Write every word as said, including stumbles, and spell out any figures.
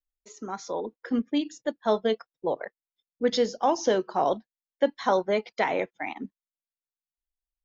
This muscle completes the pelvic floor, which is also called the pelvic diaphragm.